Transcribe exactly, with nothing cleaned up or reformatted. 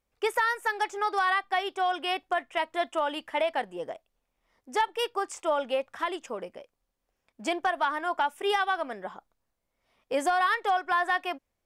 किसान संगठनों द्वारा कई टोल गेट पर ट्रैक्टर ट्रॉली खड़े कर दिए गए, जबकि कुछ टोल गेट खाली छोड़े गए, जिन पर वाहनों का फ्री आवागमन रहा। इस दौरान टोल प्लाजा के